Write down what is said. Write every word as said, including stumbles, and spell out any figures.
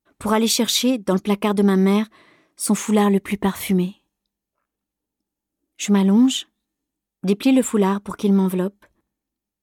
pour aller chercher, dans le placard de ma mère, son foulard le plus parfumé. Je m'allonge, déplie le foulard pour qu'il m'enveloppe,